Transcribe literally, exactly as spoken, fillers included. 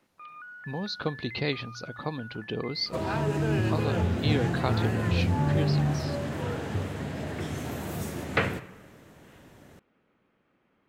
Most complications are common to those of other ear cartilage piercings.